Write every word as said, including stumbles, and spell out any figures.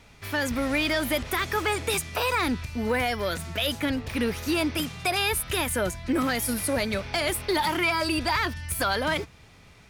Fast Burritos de Taco Bell te esperan. Huevos, bacon crujiente y tres quesos. No es un sueño, es la realidad. Solo en